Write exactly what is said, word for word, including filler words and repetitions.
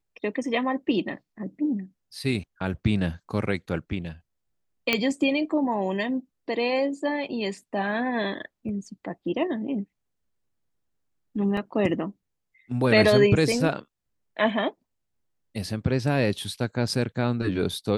creo que se llama Alpina, Alpina. Sí, Alpina, correcto, Alpina. Ellos tienen como una empresa y está en Zipaquirá, ¿eh? No me acuerdo, Bueno, esa pero dicen, empresa, ajá, esa empresa de hecho está acá cerca donde yo estoy